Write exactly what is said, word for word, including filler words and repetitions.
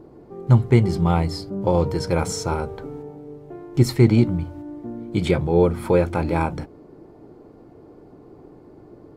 Não penes mais, ó desgraçado. Quis ferir-me, e de amor foi atalhada.